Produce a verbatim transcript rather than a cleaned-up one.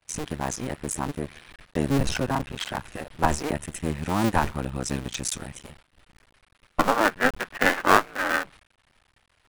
مثل که وضعیت به سمت قرمز شدن پیش رفته. وضعیت تهران در حال حاضر به چه صورتیه؟ وضعیت تهران